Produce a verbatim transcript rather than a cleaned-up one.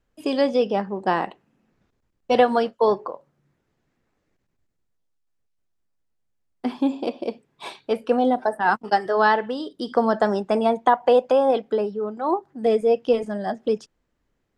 Sí lo llegué a jugar, pero muy poco. Es que me la pasaba jugando Barbie y como también tenía el tapete del Play Uno, desde que son las flechitas.